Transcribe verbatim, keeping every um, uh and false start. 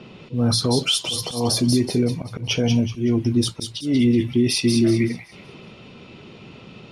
Мое сообщество стало свидетелем окончания периода деспотии и репрессий Ливии.